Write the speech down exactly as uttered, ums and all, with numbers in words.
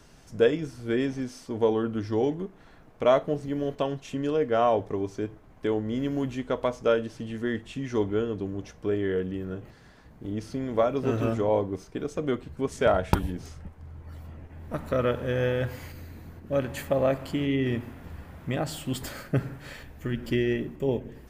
dez vezes o valor do jogo para conseguir montar um time legal, para você ter o mínimo de capacidade de se divertir jogando o multiplayer ali, né? E isso em vários uhum. outros jogos. Queria saber o que, que você acha disso. Ah, cara, é... Olha, te falar que me assusta, porque, pô,